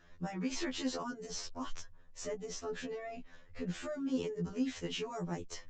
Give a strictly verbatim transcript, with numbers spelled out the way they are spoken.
"My researches on this spot," said this functionary, "confirm me in the belief that you are right.